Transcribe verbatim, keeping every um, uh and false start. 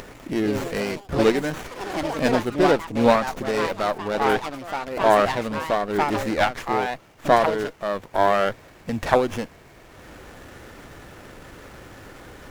is a polygamist, and there's a bit of nuance today about whether our Heavenly Father is the actual Father of our intelligent